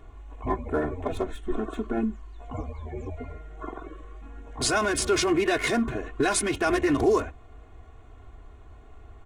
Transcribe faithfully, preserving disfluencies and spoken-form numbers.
Danke, was sagst du dazu, Ben? Sammelst du schon wieder Krempel? Lass mich damit in Ruhe.